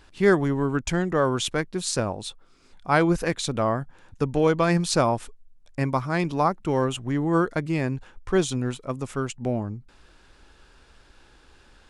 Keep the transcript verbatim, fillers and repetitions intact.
Here we were returned to our respective cells, I with Exodar, the boy by himself, and behind locked doors we were again prisoners of the firstborn.